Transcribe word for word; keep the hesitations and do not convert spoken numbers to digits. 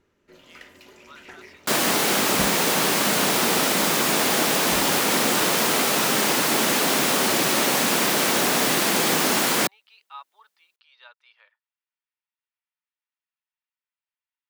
आपूर्ति की जाती है।